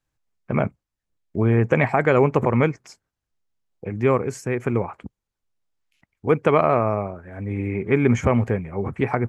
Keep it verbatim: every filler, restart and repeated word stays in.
تمام. وتاني حاجه لو انت فرملت، الدي ار اس هيقفل لوحده. وانت بقى يعني ايه اللي مش فاهمه تاني، او في حاجه